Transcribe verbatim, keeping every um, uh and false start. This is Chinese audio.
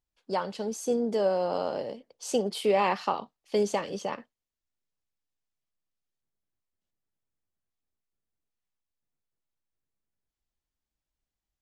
养成新的兴趣爱好，分享一下。